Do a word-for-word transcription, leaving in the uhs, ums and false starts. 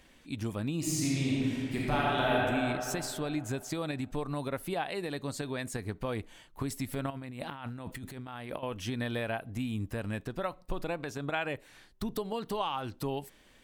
I Giovanissimi, che parla di sessualizzazione, di pornografia e delle conseguenze che poi questi fenomeni hanno più che mai oggi nell'era di internet. Però potrebbe sembrare tutto molto alto.